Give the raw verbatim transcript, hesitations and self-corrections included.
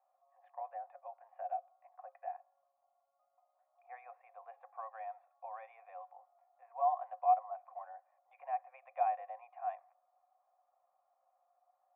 Scroll down to Open Setup and click that. Here you'll see the list of programs already available. As well, in the bottom left corner, you can activate the guide at any time.